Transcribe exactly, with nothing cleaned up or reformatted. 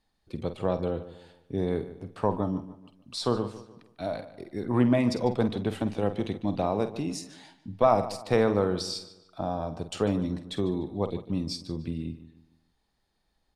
but rather uh, the program sort of uh, remains open to different therapeutic modalities, but tailors uh, the training to what it means to be